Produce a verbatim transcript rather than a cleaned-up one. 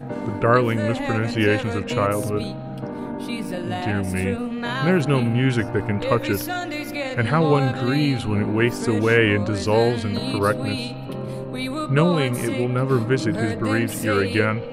The darling mispronunciations of childhood. Dear me, there is no music that can touch it, and how one grieves when it wastes away and dissolves into correctness, knowing it will never visit his bereaved ear again.